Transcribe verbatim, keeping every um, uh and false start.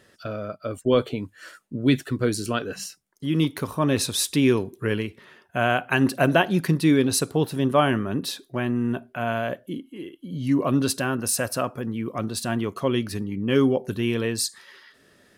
uh, of working with composers like this. You need cojones of steel, really. Uh, and, and that you can do in a supportive environment when uh, y- you understand the setup and you understand your colleagues and you know what the deal is.